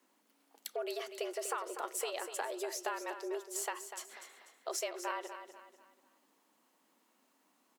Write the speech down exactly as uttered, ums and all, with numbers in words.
Och det är jätteintressant att se att så här, just det här med att mitt sätt att se på världen